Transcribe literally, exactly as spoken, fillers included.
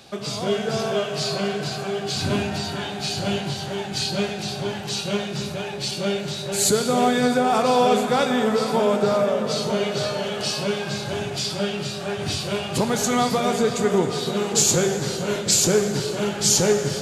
صدای زهراز غریب مادر تو مثل من فقط ذکر بگو شی شی شی